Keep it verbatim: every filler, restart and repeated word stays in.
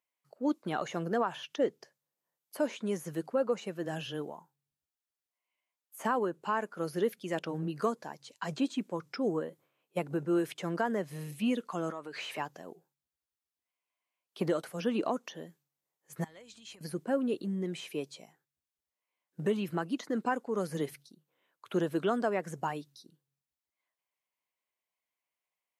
Kłótnia osiągnęła szczyt. Coś niezwykłego się wydarzyło. Cały park rozrywki zaczął migotać, a dzieci poczuły, jakby były wciągane w wir kolorowych świateł. Kiedy otworzyli oczy, znaleźli się w zupełnie innym świecie. Byli w magicznym parku rozrywki, który wyglądał jak z bajki.